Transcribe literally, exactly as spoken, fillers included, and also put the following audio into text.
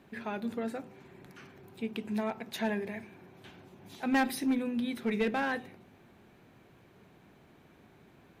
दिखा दूँ थोड़ा सा कि कितना अच्छा लग रहा है। अब मैं आपसे मिलूंगी थोड़ी देर बाद।